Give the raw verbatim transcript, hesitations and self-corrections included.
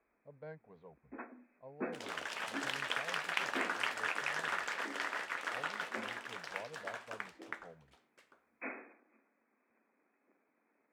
A bank was open. A library containing thousands of all these things were brought about by Mister Coleman.